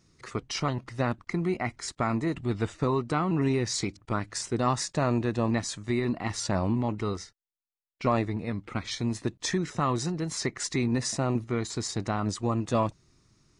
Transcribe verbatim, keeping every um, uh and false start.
for trunk that can be expanded with the fold-down rear seatbacks that are standard on S V and S L models. Driving impressions: the two thousand sixteen Nissan Versa sedans one.